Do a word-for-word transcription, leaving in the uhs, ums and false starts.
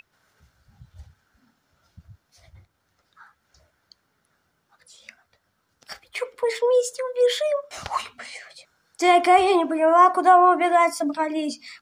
Че, пошли вместе убежим? Ой, блядь. Так, а я не поняла, куда мы убегать собрались.